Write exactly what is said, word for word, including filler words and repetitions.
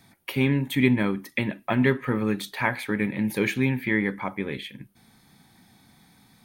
came to denote an underprivileged, tax-ridden, and socially inferior population.